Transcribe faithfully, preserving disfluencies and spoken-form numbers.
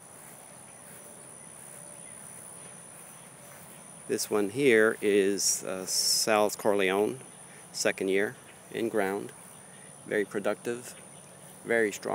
This one here is uh, Sal's Corleone, second year in ground. Very productive, very strong.